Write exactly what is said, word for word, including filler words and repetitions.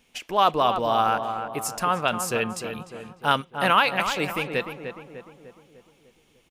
blah, blah, blah. It's a time of uncertainty. Um, and I actually think that